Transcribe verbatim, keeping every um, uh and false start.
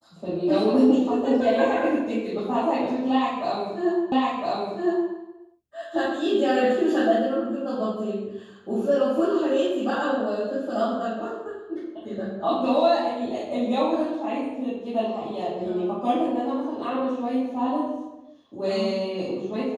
فاللي هو مش حاسة إن في أي حاجة تتكتب، بس حاسة هيبقى شكلها عِبء أوي. أكيد يعني أكيد مش هنقدّم لك وجبنة ببطيخ، وف وفول حراتي بقى وفلفل أخضر كده. أصل هو ال الجو ده مش عايز غير كده الحقيقة، يعني آه. فكّرت إن أنا مثلًا أعمل شوية salads و آه. وشوية